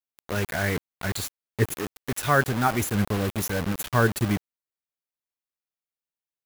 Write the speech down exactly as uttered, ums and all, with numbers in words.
Like, I, I just, it's, it, it's hard to not be cynical, like you said, and it's hard to be